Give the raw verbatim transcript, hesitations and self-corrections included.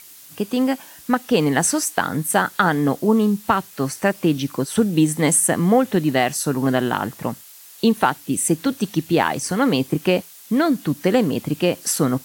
ma che nella sostanza hanno un impatto strategico sul business molto diverso l'uno dall'altro. Infatti, se tutti i K P I sono metriche, non tutte le metriche sono